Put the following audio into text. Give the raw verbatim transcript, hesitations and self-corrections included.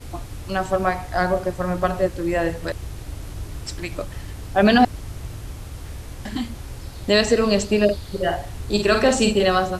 una forma, algo que forme parte de tu vida después. Me explico. Al menos debe ser un estilo de vida. Y creo que sí tiene bastante